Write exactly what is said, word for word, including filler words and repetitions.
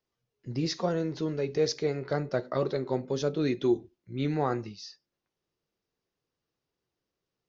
Diskoan entzun daitezkeen kantak aurten konposatu ditu, mimo handiz.